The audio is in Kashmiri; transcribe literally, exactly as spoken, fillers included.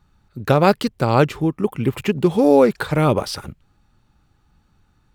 گوا کہ تاج ہوٹلک لفٹ چھ دۄہے خراب آسان۔